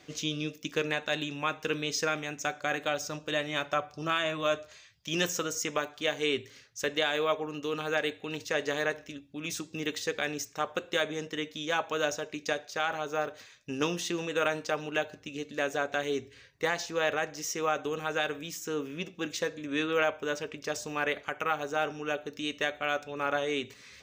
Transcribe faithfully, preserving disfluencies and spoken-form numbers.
यांची नियुक्ती करण्यात आली। मात्र मेश्राम यांचा कार्यकाळ संपल्याने आता पुन्हा आयोगात तीनच सदस्य बाकी आहेत। सध्या आयोगाकडून दोन हजार एकोणीसच्या जाहिरातीतील पोलीस उपनिरीक्षक आणि स्थापत्य अभियंत्रिकी या पदासाठीच्या चार हजार नऊशे उमेदवारांच्या मुलाखती घेतल्या जात आहेत। त्याशिवाय राज्यसेवा दोन हजार वीस विविध परीक्षातील वेगवेगळ्या पदासाठीच्या सुमारे अठरा हजार मुलाखती येत्या काळात होणार आहेत।